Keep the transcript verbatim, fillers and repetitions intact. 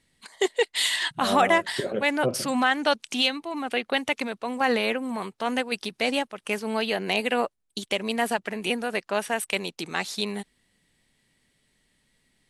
Ahora, Ah, claro. bueno, sumando tiempo, me doy cuenta que me pongo a leer un montón de Wikipedia porque es un hoyo negro y terminas aprendiendo de cosas que ni te imaginas.